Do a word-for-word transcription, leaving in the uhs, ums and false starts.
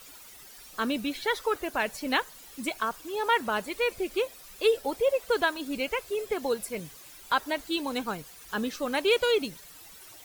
আমি বিশ্বাস করতে পারছি না যে আপনি আমার বাজেটের থেকে এই অতিরিক্ত দামি হিরেটা কিনতে বলছেন। আপনার কি মনে হয় আমি সোনা দিয়ে তৈরি?